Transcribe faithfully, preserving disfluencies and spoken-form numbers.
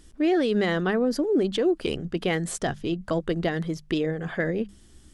"Really, ma'am, I was only joking," began Stuffy, gulping down his beer in a hurry.